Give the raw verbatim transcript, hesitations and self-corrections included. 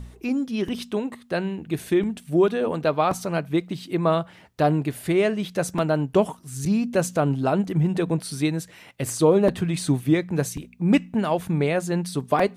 in die Richtung dann gefilmt wurde und da war es dann halt wirklich immer dann gefährlich, dass man dann doch sieht, dass dann Land im Hintergrund zu sehen ist. Es soll natürlich so wirken, dass sie mitten auf dem Meer sind, so weit